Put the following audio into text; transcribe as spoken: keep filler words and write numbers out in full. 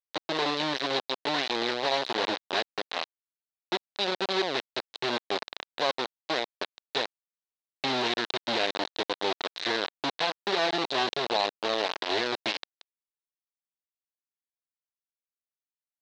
some unusual debris near Roswell, Mexico. It seemed to be a mix of chemicals, as well as strength of stick. He later took the items to the local sheriff, who passed the items on to Roswell on their beat.